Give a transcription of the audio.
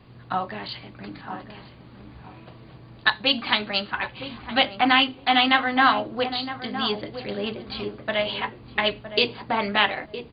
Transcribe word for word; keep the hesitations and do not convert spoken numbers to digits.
Oh gosh, I had brain fog. Uh, big time brain fog. Big time but brain and I and I never know which disease it's related to. But I ha I it's been better. It's